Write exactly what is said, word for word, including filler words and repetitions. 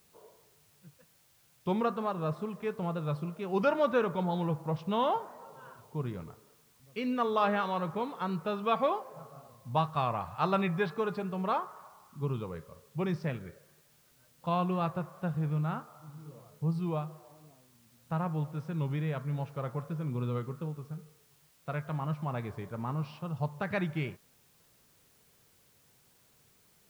তোমরা তোমার রাসূলকে তোমাদের রাসূলকে ওদের মতো এরকম অমূলক প্রশ্ন করিও না। ইন্নাল্লাহা আমারকুম আন তাযবাহু বাকারা, আল্লাহ নির্দেশ করেছেন তোমরা গরু জবাই করো। বনি ইসরাঈলরে ক্বালু আতাত্তাখিযুনা হুজুয়া, তারা বলতেছে নবীরে আপনি মশকরা করতেছেন, গরু জবাই করতে বলতেছেন। তার একটা মানুষ মারা গেছে, এটা মানুষের হত্যাকারী কে?